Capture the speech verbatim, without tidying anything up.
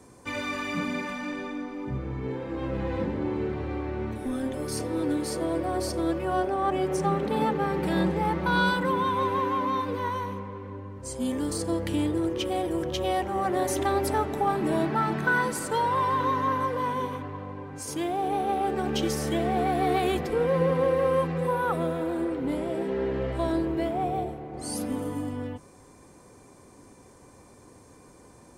Quando sono sola sogno all'orizzonte e mancano le parole. Sì, lo so che non c'è luce in una stanza quando manca il sole. Se non ci sei tu con me, con me su.